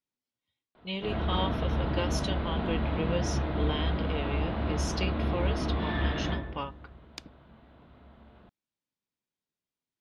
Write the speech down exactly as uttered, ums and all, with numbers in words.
Nearly half of Augusta-Margaret River's land area is state forest or national park.